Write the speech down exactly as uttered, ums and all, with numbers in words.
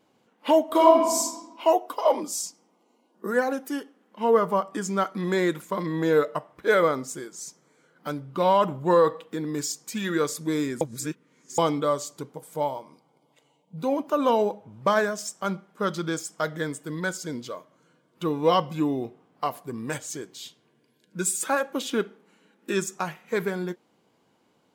How comes? How comes? Reality, however, is not made from mere appearances, and God works in mysterious ways wonders to perform. Don't allow bias and prejudice against the messenger to rob you of the message. Discipleship is a heavenly